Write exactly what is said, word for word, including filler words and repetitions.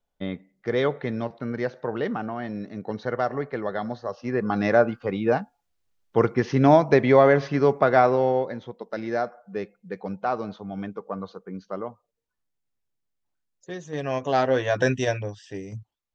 eh, creo que no tendrías problema, ¿no? En, en conservarlo y que lo hagamos así de manera diferida, porque si no, debió haber sido pagado en su totalidad de, de contado en su momento cuando se te instaló. Sí, sí, no, claro, ya te entiendo, sí.